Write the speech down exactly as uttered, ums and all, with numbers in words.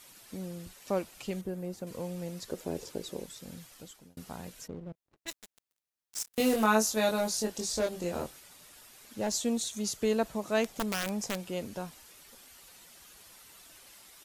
mm, folk kæmpede med som unge mennesker for halvtreds år siden. Der skulle man bare ikke tale om. Det er meget svært at sætte det sådan derop. Jeg synes, vi spiller på rigtig mange tangenter.